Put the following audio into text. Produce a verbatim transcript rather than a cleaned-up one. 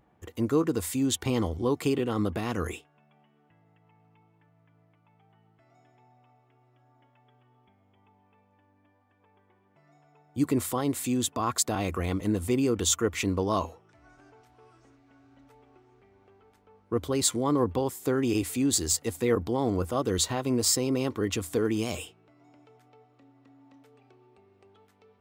and go to the fuse panel located on the battery. You can find fuse box diagram in the video description below. Replace one or both thirty A fuses if they are blown, with others having the same amperage of thirty A.